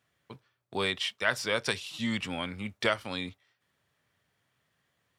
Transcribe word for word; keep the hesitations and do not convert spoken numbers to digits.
which that's that's a huge one. You definitely